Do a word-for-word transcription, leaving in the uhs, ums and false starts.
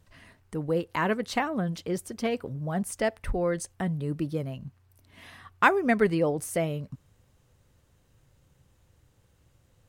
The way out of a challenge is to take one step towards a new beginning. I remember the old saying,